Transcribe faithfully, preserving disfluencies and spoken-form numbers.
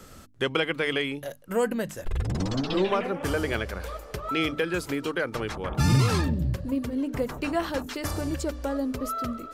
దెబ్బలు ఎక్కడ తగిలాయి? రోడ్డు మీద సార్. నువ్వు మాత్రం పిల్లల్ని కనకరా, నీ ఇంటెలిజెన్స్ నీతోటి అంతమైపోవాలి. మిమ్మల్ని గట్టిగా హగ్ చేసుకొని చెప్పాలనిపిస్తుంది.